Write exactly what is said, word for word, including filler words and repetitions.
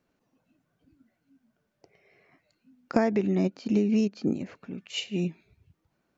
кабельное телевидение включи